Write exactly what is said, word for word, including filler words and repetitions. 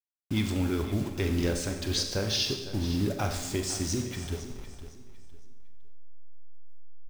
Yvon Leroux est né à Saint-Eustache où il a fait ses études.